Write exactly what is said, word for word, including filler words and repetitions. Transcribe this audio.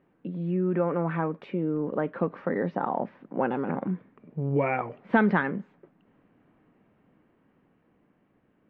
you don't know how to, like, cook for yourself when I'm at home. Wow. Sometimes.